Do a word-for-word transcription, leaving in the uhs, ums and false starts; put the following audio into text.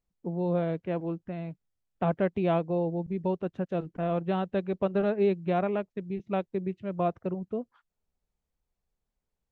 वो है क्या बोलते हैं, टाटा टियागो, वो भी बहुत अच्छा चलता है। और जहाँ तक पंद्रह एक ग्यारह लाख से बीस लाख के बीच में बात करूँ तो